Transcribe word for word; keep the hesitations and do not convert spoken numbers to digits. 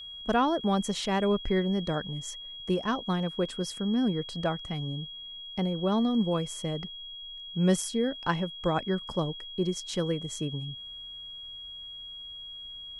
But all at once a shadow appeared in the darkness, the outline of which was familiar to D'Artagnan, and a well-known voice said, "Monsieur, I have brought your cloak. It is chilly this evening."